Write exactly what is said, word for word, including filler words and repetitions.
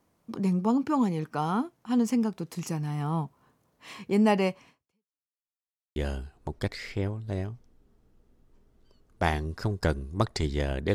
냉방병 아닐까 하는 생각도 들잖아요. 옛날에 giờ một cách khéo léo. Bạn không cần mất thời giờ để